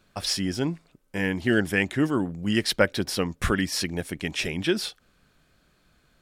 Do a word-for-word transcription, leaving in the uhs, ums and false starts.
off season. And here in Vancouver, we expected some pretty significant changes.